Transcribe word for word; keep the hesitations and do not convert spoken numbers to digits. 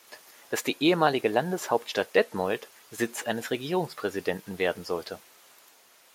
dass die ehemalige Landeshauptstadt Detmold Sitz eines Regierungspräsidenten werden sollte.